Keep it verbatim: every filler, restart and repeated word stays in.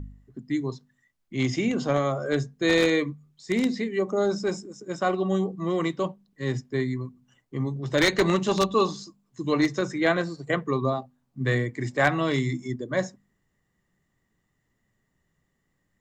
objetivos. Y sí, o sea, este, sí, sí, yo creo que es, es, es algo muy, muy bonito, este, y, y me gustaría que muchos otros futbolistas siguieran esos ejemplos, ¿verdad? De Cristiano y, y de Messi.